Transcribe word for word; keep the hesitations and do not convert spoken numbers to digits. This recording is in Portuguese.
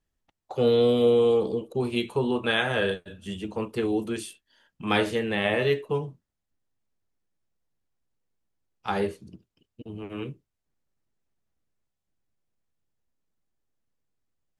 com um currículo, né, de, de conteúdos mais genérico. Aí, uhum.